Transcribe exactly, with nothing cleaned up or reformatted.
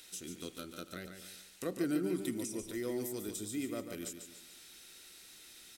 centottantatré, proprio nell'ultimo suo trionfo decisiva per il